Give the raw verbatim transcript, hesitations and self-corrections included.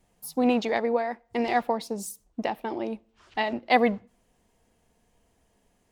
We need you everywhere, and the Air Force is definitely, and every